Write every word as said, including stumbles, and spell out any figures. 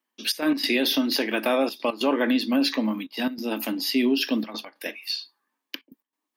Les substàncies són secretades pels organismes com a mitjans defensius contra els bacteris.